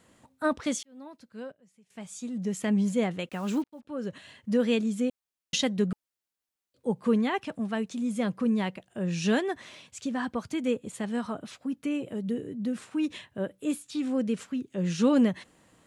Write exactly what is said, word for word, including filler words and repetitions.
impressionnante que c'est facile de s'amuser avec. Alors, je vous propose de réaliser une brochette de au cognac. On va utiliser un cognac jeune, ce qui va apporter des saveurs fruitées de, de fruits estivaux, des fruits jaunes.